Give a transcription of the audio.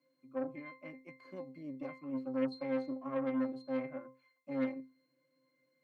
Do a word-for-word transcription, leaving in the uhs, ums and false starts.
go here, and it could be definitely for those fans who already understand her. And